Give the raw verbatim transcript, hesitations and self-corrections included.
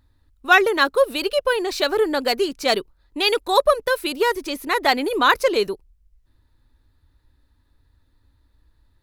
వాళ్ళు నాకు విరిగిపోయిన షవర్ ఉన్న గది ఇచ్చారు, నేను కోపంతో ఫిర్యాదు చేసినా దానిని మార్చలేదు!